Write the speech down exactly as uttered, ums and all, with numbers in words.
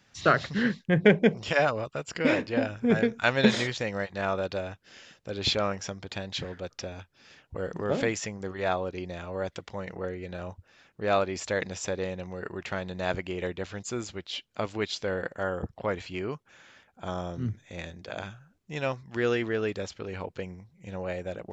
stuck. Yeah, well, that's good. Yeah, I'm I'm in a new thing right now that uh that is showing some potential, but uh we're we're Oh, facing the reality now. We're at the point where, you know, reality's starting to set in and we're we're trying to navigate our differences, which of which there are quite a few. Um, mm, and uh, you know, really, really desperately hoping in a way that it